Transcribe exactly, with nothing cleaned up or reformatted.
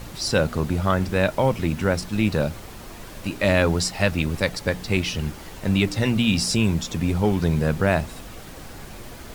circle behind their oddly dressed leader. The air was heavy with expectation, and the attendees seemed to be holding their breath.